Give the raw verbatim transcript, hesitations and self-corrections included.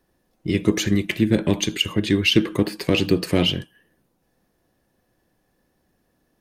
"Jego przenikliwe oczy przechodziły szybko od twarzy do twarzy."